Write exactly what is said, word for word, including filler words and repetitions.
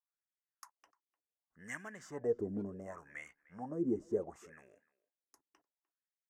Nyama nĩ ciendetwo mũno nĩ arũme, mũno iria cia gũcinwo.